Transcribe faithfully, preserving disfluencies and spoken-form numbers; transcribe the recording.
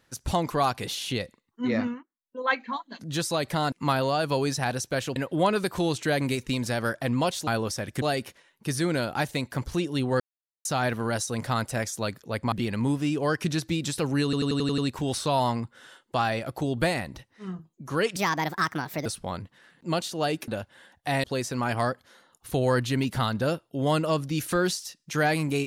It's punk rock as shit. Mm-hmm. Yeah. Like Conda. Just like Conda. Milo, I've always had a special... And one of the coolest Dragon Gate themes ever, and much like Milo said, it could, like Kizuna, I think, completely work outside of a wrestling context, like like might be in a movie, or it could just be just a really, really, really, really cool song by a cool band. Mm. Great job out of Akuma for this one. Much like the and place in my heart for Jimmy Conda, one of the first Dragon Gate